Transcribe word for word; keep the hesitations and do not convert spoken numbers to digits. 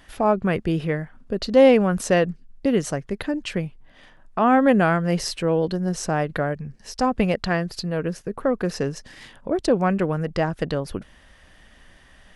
Fog might be here, but today, one said, it is like the country. Arm in arm they strolled in the side garden, stopping at times to notice the crocuses, or to wonder when the daffodils would